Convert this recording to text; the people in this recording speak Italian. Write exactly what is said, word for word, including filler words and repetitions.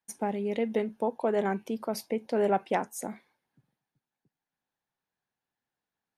trasparire ben poco dell'antico aspetto della piazza.